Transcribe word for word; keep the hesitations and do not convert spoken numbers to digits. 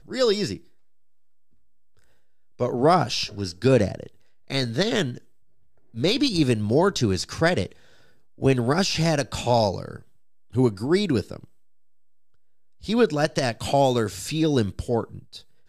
Real easy. But Rush was good at it. And then, maybe even more to his credit, when Rush had a caller who agreed with him, he would let that caller feel important.